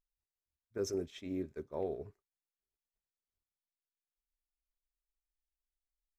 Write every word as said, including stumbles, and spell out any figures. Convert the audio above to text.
doesn't achieve the goal.